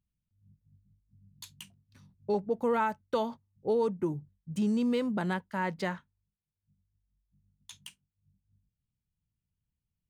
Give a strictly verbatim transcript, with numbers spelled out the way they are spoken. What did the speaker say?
Okpokoro atọ odo dị n'ime mgbanaka aja.